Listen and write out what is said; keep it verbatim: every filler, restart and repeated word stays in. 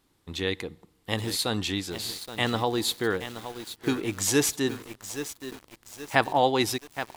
and Jacob, and his son Jesus, and the Holy Spirit, who existed, have always,